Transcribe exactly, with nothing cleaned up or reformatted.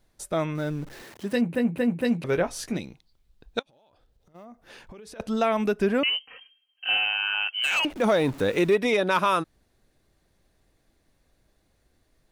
nästan en liten bläng, bläng, bläng överraskning. Jaha. Ja. Har du sett landet runt? Det har jag inte. Är det det när han...